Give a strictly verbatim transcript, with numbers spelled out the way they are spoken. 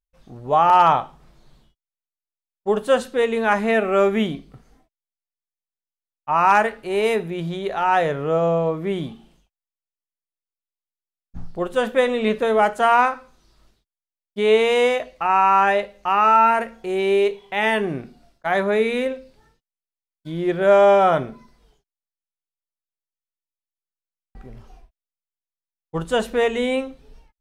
वा. पुढचं स्पेलिंग आहे रवी, आर ए व्ही आय, रवी. पुढचं स्पेलिंग लिहितोय वाचा, के आय आर ए एन, काय होईल, किरण. पुढचं स्पेलिंग